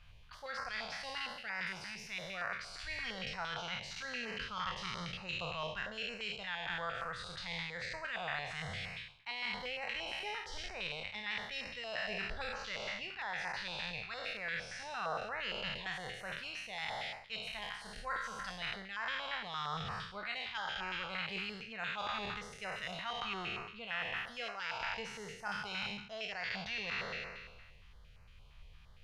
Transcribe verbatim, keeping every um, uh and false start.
corresponding to so many friends, as you say, who are extremely intelligent, extremely competent and capable, but maybe they've been out of the workforce for ten years for whatever reason, and they, they feel intimidated. And I think the, the approach that you guys are taking at Wayfair is so great, because it's like you said, it's that support system. Like, you're not in it alone. We're going to help you. We're going to give you, you know, help you with this skill set and help you, you know, feel like this is something A that I can do with it.